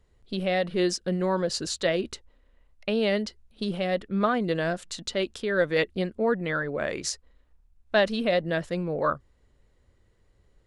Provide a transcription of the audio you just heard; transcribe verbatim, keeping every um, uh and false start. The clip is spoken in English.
He had his enormous estate, and he had mind enough to take care of it in ordinary ways, but he had nothing more.